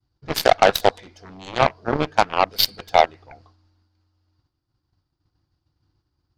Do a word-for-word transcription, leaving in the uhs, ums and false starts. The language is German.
Bisher Eishockeyturnier ohne kanadische Beteiligung.